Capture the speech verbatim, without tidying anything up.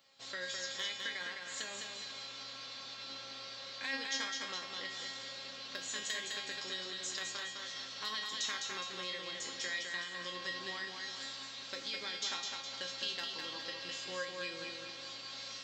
first, and I forgot, so I would chalk them up, if, but since I already put the glue and stuff on, I'll have to chalk them up later once it dries down a little bit more. But you want to chalk the feet up a little bit before you